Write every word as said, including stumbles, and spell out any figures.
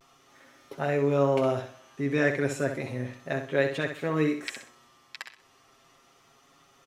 I will uh, be back in a second here after I check for leaks.